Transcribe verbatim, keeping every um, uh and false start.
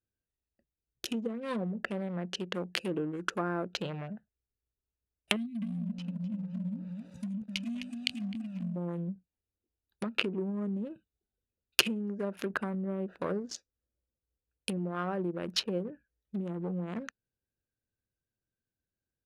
Kic angec mukene ma tye okelo tutwal timo ma kilwongo ni King's African Rifles i mwaka alip acel mia abongwen